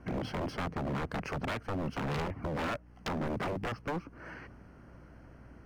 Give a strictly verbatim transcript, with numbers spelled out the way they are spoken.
sense tindre aquest subtracte, doncs haver d'augmentar impostos